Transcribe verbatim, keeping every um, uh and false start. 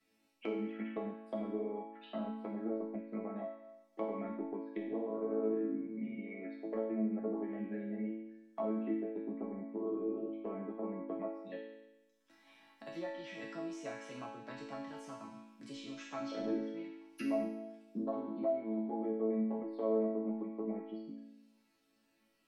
что ничего самого, самофункционирования Parlamentul Polskiego i współpracują narodowej między innymi, ale dzisiaj kwestie kluczowymi szkoleń do formy informacyjnej. W jakich komisjach sejmowych będzie Pan pracował? Gdzieś już Pan się orientuje? Mam, mam, mam w głowie pewien pomysł, ale na pewno poinformuję wszystkich.